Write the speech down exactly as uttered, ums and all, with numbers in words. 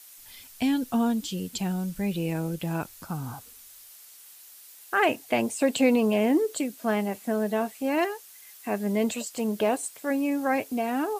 and on g town radio dot com. Hi, thanks for tuning in to Planet Philadelphia. Have an interesting guest for you right now.